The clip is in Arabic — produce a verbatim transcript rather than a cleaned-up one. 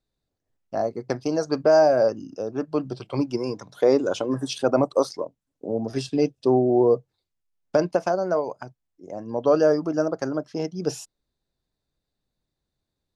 يعني كان في ناس بتباع الريد بول ب تلتمية جنيه، انت متخيل؟ عشان ما فيش خدمات اصلا وما فيش نت و... فانت فعلا لو هت... يعني الموضوع له عيوب اللي انا بكلمك فيها دي بس.